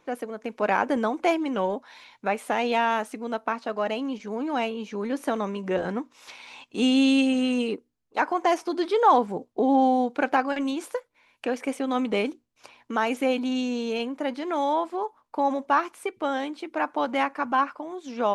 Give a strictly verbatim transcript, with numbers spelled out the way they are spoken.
da segunda temporada, não terminou. Vai sair a segunda parte agora em junho, é em julho, se eu não me engano. E acontece tudo de novo. O protagonista, que eu esqueci o nome dele, mas ele entra de novo como participante para poder acabar com os